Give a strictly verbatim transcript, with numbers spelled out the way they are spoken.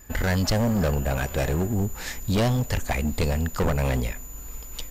rancangan undang-undang atau R U U yang terkait dengan kewenangannya.